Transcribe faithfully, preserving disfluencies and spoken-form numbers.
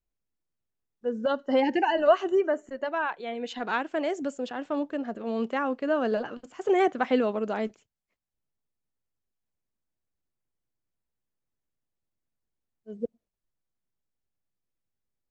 بالظبط، هي هتبقى لوحدي بس تبع يعني، مش هبقى عارفة ناس، بس مش عارفة ممكن هتبقى ممتعة وكده ولا لا، بس حاسة ان هي هتبقى حلوة برضو عادي. بالظبط.